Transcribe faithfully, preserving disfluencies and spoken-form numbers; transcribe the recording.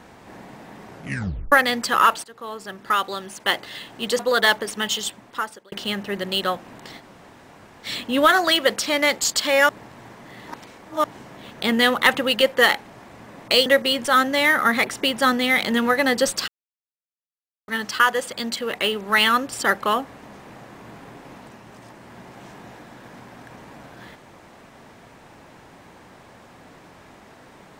run into obstacles and problems, but you just double it up as much as you possibly can through the needle. You want to leave a ten inch tail, and then after we get the eight beads on there, or hex beads on there, and then we're going to just tie, we're going to tie this into a round circle.